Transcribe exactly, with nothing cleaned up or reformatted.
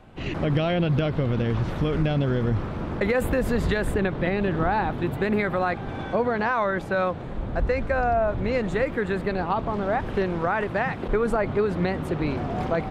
A guy on a duck over there, just floating down the river. I guess this is just an abandoned raft. It's been here for like over an hour, so I think uh, me and Jake are just gonna hop on the raft and ride it back. It was like, it was meant to be. Like